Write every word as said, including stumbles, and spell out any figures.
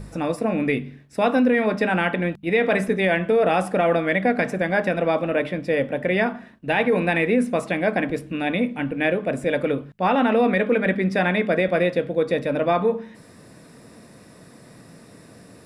అవసరం ఉంది. స్వాతంత్ర్యం వచ్చిన నాటి నుంచి ఇదే పరిస్థితి అంటూ రాసుకు రావడం వెనుక ఖచ్చితంగా చంద్రబాబును రక్షించే ప్రక్రియ దాగి ఉందనేది స్పష్టంగా కనిపిస్తుందని అంటున్నారు పరిశీలకులు. పాలనలో మెరుపులు మెరిపించానని పదే పదే చెప్పుకొచ్చే చంద్రబాబు